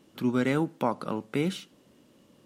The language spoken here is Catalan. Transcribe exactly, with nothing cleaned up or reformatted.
Trobareu poc el peix